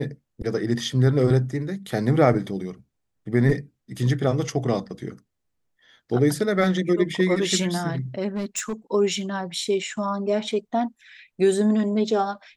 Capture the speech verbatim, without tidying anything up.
ya da iletişimlerini öğrettiğimde kendim rehabilite oluyorum. Bu beni ikinci planda çok rahatlatıyor. Dolayısıyla bence böyle bir Çok şeye orijinal. girişebilirsin. Evet, çok orijinal bir şey. Şu an gerçekten gözümün önüne can.